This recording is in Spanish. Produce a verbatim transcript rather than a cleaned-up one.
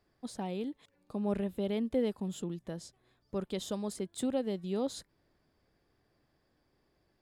a Él como referente de consultas, porque somos hechura de Dios,